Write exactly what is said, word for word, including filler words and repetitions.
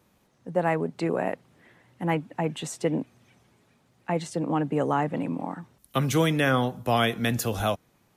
that I would do it. And I, I just didn't, I just didn't want to be alive anymore. I'm joined now by mental health.